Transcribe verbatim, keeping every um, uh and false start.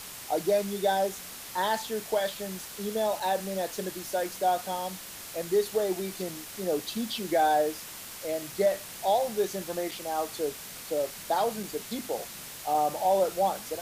Again, you guys, ask your questions, email admin at timothy sykes dot com, and this way we can, you know, teach you guys and get all of this information out to, to thousands of people um, all at once. And